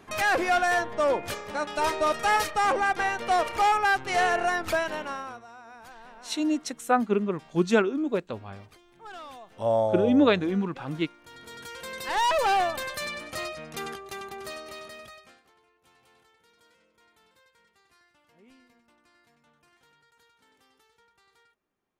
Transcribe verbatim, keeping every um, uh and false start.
¡Qué violento! Cantando tantos lamentos con la tierra envenenada. 신의 측상 그런 걸 고지할 의무가 있다고 봐요. 어... 그런 의무가 있는데 의무를 방기.